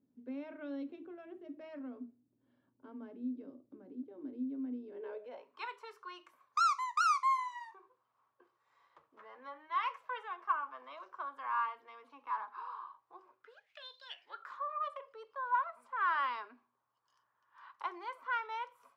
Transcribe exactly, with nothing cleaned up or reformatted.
Perro, ¿de qué color es el perro? Amarillo, amarillo, amarillo, amarillo. No, give it two squeaks. Then the next person would come up and they would close their eyes and they would take out a, well, Pete take it. What color was it Pete the last time? And this time it's